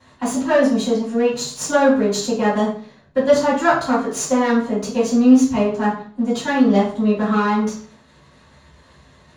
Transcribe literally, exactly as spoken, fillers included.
I suppose we should have reached Slowbridge together, but that I dropped off at Stamford to get a newspaper, and the train left me behind.